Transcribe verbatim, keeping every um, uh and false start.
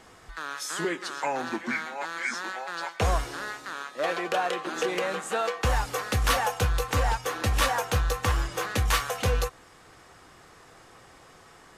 Switch on the beat. Uh, everybody put your hands up. Clap, clap, clap, clap.